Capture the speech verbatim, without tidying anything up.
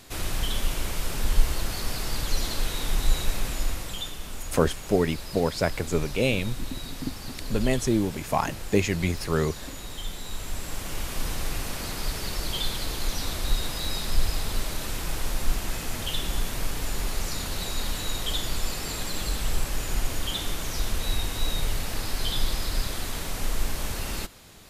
First forty-four seconds of the game. But Man City will be fine. They should be through.